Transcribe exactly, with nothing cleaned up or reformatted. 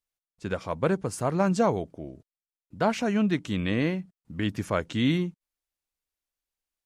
چې د خبرې په سر لانجه وکړو. دا شایون د کینې، بې اتفاقي